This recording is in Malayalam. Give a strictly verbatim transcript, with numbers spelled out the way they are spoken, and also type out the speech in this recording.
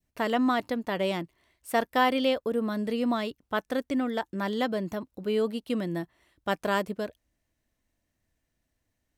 സ്ഥലംമാറ്റം തടയാൻ സർക്കാരിലെ ഒരു മന്ത്രിയുമായി പത്രത്തിനുള്ള നല്ല ബന്ധം ഉപയോഗിക്കുമെന്ന് പത്രാധിപർ